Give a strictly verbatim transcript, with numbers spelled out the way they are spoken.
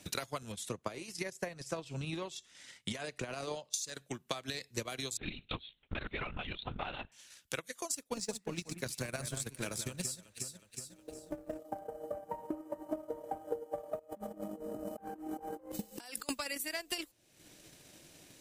trajo a nuestro país, ya está en Estados Unidos y ha declarado ser culpable de varios delitos. Me refiero al Mayo Zambada. ¿Pero qué consecuencias políticas traerán sus declaraciones? Al comparecer ante el